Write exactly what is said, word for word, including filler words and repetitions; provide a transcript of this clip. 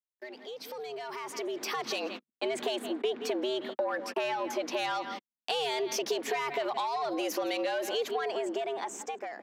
Each flamingo has to be touching, in this case beak to beak or tail to tail. And to keep track of all of these flamingos, each one is getting a sticker.